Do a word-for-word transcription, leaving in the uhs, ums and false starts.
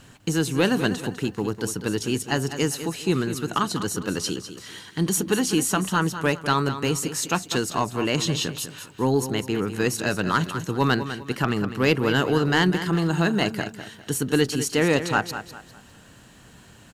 is as relevant for people with disabilities as it is for humans without a disability. And disabilities sometimes break down the basic structures of relationships. Roles may be reversed overnight, with the woman becoming the breadwinner or the man becoming the homemaker. Disability stereotypes